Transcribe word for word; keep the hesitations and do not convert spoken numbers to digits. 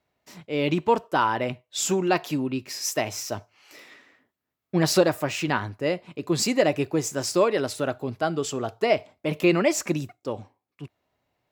ehm, riportare sulla Culex stessa. Una storia affascinante e considera che questa storia la sto raccontando solo a te, perché non è scritto